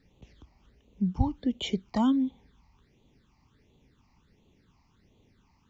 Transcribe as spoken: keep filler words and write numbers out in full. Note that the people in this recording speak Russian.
Будучи там,